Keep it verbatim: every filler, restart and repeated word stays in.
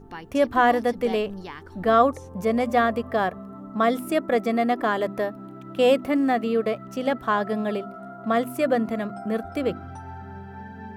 മധ്യഭാരതത്തിലെ Gaud ജനജാതിക്കാർ മത്സ്യപ്രജനന കാലത്ത് കേഥൻ നദിയുടെ ചില ഭാഗങ്ങളിൽ മത്സ്യബന്ധനം നിർത്തിവെക്കും.